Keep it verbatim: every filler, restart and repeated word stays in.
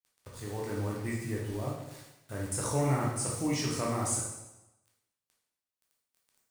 בבחירות למועד בלתי ידוע, את הניצחון הצפוי של חמאס.